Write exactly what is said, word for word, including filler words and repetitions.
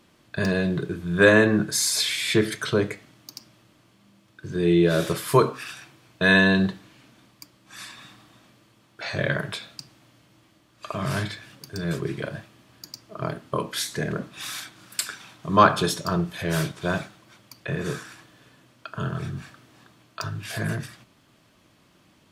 and then shift click the uh, the foot and parent. All right, there we go. All right, oops, damn it. I might just unparent that. Edit, um, unparent.